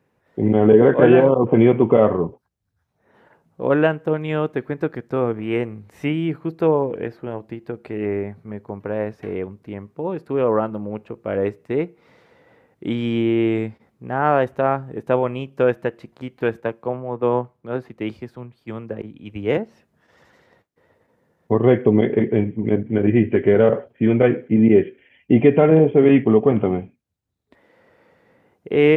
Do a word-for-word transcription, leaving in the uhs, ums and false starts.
Me alegra que haya Hola, obtenido tu carro. hola Antonio, te cuento que todo bien. Sí, justo es un autito que me compré hace un tiempo. Estuve ahorrando mucho para este y nada, está, está bonito, está chiquito, está cómodo. No sé si te dije, es un Hyundai i diez. Correcto, me, eh, eh, me, me dijiste que era Hyundai i diez. ¿Y qué tal es ese vehículo? Cuéntame.